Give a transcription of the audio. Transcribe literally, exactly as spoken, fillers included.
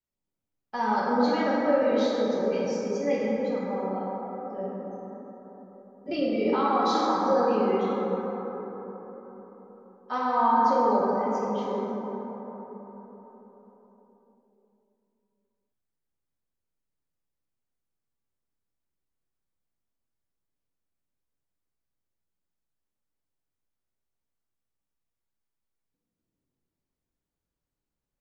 呃，我们这边的汇率是九点七，现在已经非常高了。对，利率哦，是黄色的利率是吗？哦，这个我不太清楚。